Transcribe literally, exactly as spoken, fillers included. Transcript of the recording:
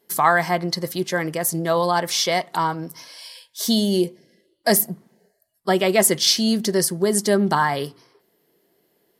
far ahead into the future and I guess know a lot of shit. Um, he, uh, like, I guess achieved this wisdom by